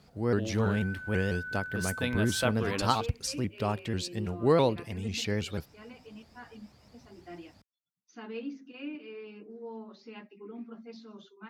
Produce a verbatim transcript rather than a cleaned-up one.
We're joined with Doctor Michael Bruce, one of the top sleep doctors in the world, and he shares with Sabéis que eh, hubo, se articuló un proceso sumario